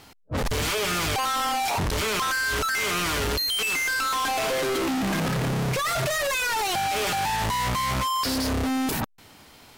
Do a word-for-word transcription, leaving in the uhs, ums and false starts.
Cocomelon!